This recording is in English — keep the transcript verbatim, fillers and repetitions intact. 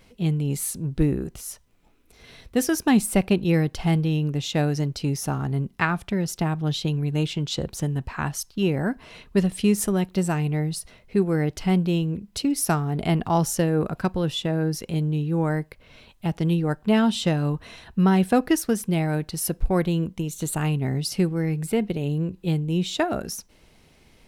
in these booths. This was my second year attending the shows in Tucson, and after establishing relationships in the past year with a few select designers who were attending Tucson and also a couple of shows in New York at the New York Now show, my focus was narrowed to supporting these designers who were exhibiting in these shows.